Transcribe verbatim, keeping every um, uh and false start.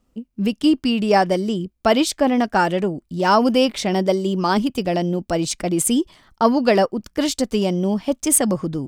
ವಿಕಿಪೀಡಿಯಾದಲ್ಲಿ ಪರಿಷ್ಕರಣಕಾರರು ಯಾವುದೇ ಕ್ಷಣದಲ್ಲಿ ಮಾಹಿತಿಗಳನ್ನು ಪರಿಷ್ಕರಿಸಿ ಅವುಗಳ ಉತ್ಕೃಷ್ಟತೆಯನ್ನು ಹೆಚ್ಚಿಸಬಹುದು.